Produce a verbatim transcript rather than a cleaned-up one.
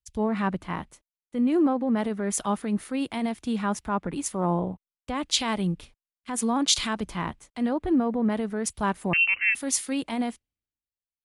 Explore Habitat, the new mobile metaverse offering free N F T house properties for all. DatChat Incorporated has launched Habitat, an open mobile metaverse platform that offers free N F T